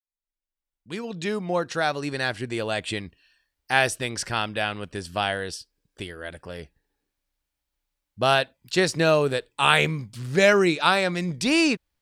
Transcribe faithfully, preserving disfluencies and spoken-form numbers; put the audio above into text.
we will do more travel even after the election as things calm down with this virus, theoretically. But just know that I'm very, I am indeed